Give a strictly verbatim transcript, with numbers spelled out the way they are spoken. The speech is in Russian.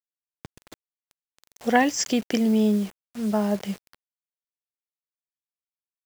уральские пельмени бады